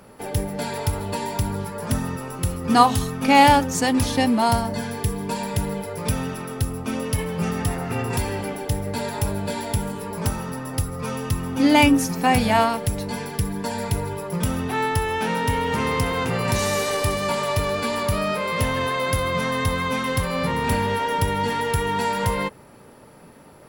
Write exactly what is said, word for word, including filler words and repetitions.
Noch Kerzenschimmer, längst verjagt.